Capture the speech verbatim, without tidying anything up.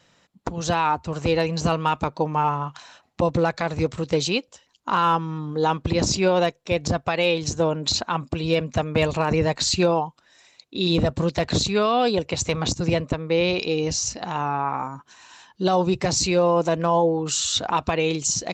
posar Tordera dins del mapa com a poble cardioprotegit. Amb l'ampliació d'aquests aparells doncs, ampliem també el radi d'acció i de protecció i el que estem estudiant també és eh, la ubicació de nous aparells